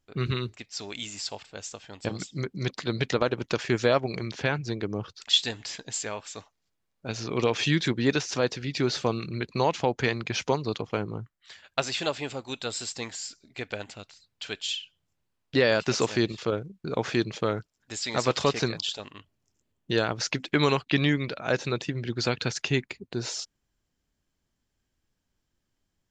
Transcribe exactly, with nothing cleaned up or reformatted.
Mhm. Gibt so Easy Softwares dafür und Ja, sowas. mit, mit, mittlerweile wird dafür Werbung im Fernsehen gemacht. Stimmt, ist ja auch so. Also, oder auf YouTube. Jedes zweite Video ist von mit NordVPN gesponsert auf einmal. Also ich finde auf jeden Fall gut, dass es Dings gebannt hat. Twitch, Ja, bin ja, ich das ganz auf jeden ehrlich. Fall. Auf jeden Fall. Deswegen ist Aber auch Kick trotzdem, entstanden. ja, aber es gibt immer noch genügend Alternativen, wie du gesagt hast, Kick, das